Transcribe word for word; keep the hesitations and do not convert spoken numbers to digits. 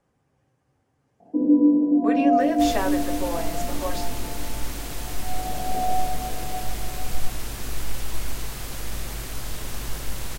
"Where do you live?" shouted the boy as the horse.